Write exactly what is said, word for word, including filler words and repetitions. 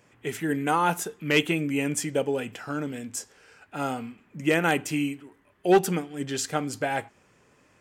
if you're not making the N C double A tournament, um, the N I T ultimately just comes back